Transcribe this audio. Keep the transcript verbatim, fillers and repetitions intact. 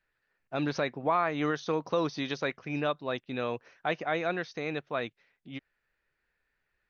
I'm just like, why? You were so close. You just like clean up, like, you know, I I understand if like